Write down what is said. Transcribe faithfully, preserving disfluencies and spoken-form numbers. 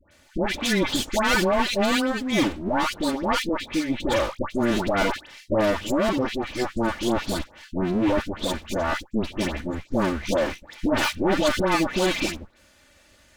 Make sure you subscribe, like, and review. Watch the Network T V show before you got it. Or if this is your first listen, when new episodes drop, it's going to be Thursday. Now, here's our conversation.